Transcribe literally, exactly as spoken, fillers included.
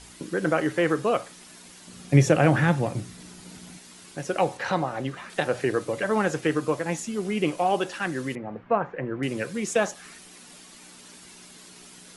written about your favorite book. And he said, I don't have one. I said, oh, come on, you have to have a favorite book. Everyone has a favorite book. And I see you reading all the time. You're reading on the bus and you're reading at recess.